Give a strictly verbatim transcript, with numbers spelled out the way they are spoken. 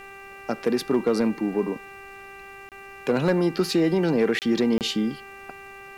a tedy s průkazem původu. Tenhle mýtus je jedním z nejrozšířenějších